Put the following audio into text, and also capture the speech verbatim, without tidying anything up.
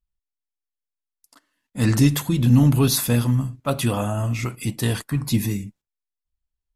Elle détruit de nombreuses fermes, pâturages et terres cultivées.